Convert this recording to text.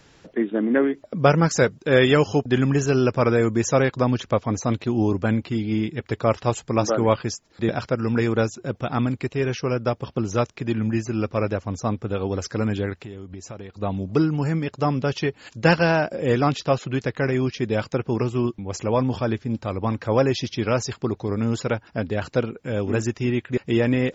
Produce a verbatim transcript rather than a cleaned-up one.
زمینه وي. برمک صاحب یو خوب د لومړي ځل لپاره د یو بې ساري اقدام چې په افغانستان کې اوربند کېږي ابتکار تاسو په لاس کې واخیست. د اختر لومړۍ ورځ په امن کې تېره شوله. دا په خپل ذات کې د لومړي ځل لپاره د افغانستان په دغه ولس کلنه جګړه کې یو بې ساري اقدام و. بل مهم اقدام دا چې دغه اعلان چې تاسو دوی ته کړی و چې د اختر په ورځو وسلوال مخالفین طالبان کولی شي چې راسي خپلو کورنیو سره د اختر ورځې تېرې کړي. یعنې